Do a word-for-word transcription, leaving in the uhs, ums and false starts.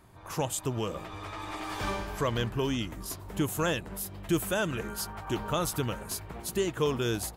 across the world. From employees to friends to families to customers, stakeholders